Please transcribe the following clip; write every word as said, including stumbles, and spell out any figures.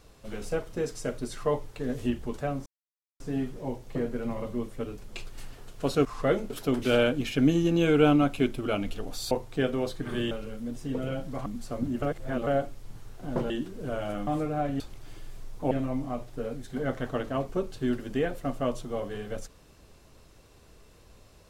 Det är septisk, septisk chock, hypotensiv och det renala blodflödet. Och så sjönk, stod det ischemi i njuren och akut tubulär nekros. Och då skulle vi medicinare behandla som iverk eller behandla det här och genom att vi skulle öka cardiac output. Hur gjorde vi det? Framförallt så gav vi vätska.